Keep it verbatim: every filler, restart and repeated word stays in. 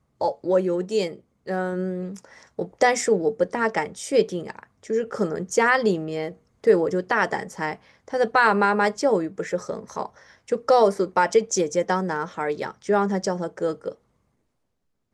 哦，我有点，嗯，我但是我不大敢确定啊，就是可能家里面，对，我就大胆猜，他的爸爸妈妈教育不是很好，就告诉把这姐姐当男孩儿养，就让他叫他哥哥。